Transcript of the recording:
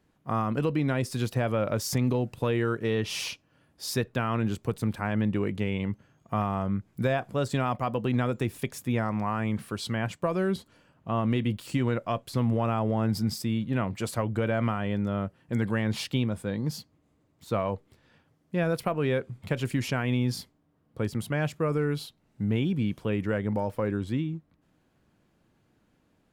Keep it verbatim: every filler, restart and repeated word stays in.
Um, it'll be nice to just have a, a single player-ish sit down and just put some time into a game. Um, that plus, you know, I'll probably, now that they fixed the online for Smash Brothers, uh, maybe queue up some one-on-ones and see, you know, just how good am I in the in the grand scheme of things. So, yeah, that's probably it. Catch a few shinies, play some Smash Brothers, maybe play Dragon Ball FighterZ.